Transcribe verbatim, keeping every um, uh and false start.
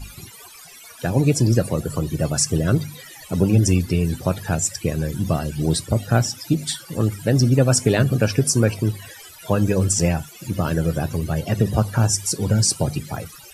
Darum geht es in dieser Folge von Wieder was gelernt. Abonnieren Sie den Podcast gerne überall, wo es Podcasts gibt. Und wenn Sie Wieder was gelernt unterstützen möchten, freuen wir uns sehr über eine Bewertung bei Apple Podcasts oder Spotify.